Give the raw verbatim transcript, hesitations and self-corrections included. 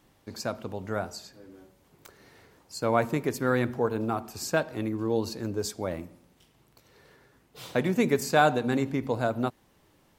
acceptable dress. Amen. So I think it's very important not to set any rules in this way. I do think it's sad that many people have nothing